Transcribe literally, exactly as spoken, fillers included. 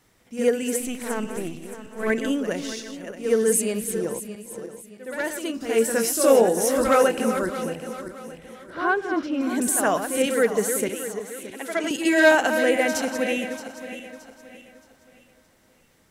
the Elysi Campi, or in English, the Elysian Field, the resting place of souls heroic and virtuous. Constantine himself favored this city, and from the era of late antiquity,